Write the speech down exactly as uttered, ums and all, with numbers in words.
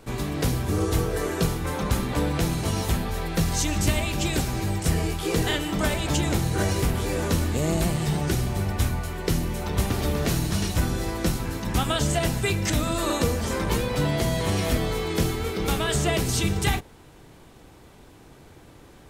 She'll take you, take you and break you, break you. Yeah. Mama said be cool. Mama said she'd take